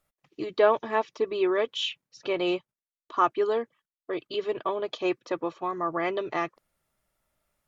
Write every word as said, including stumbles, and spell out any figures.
You don't have to be rich, skinny, popular, or even own a cape to perform a random act.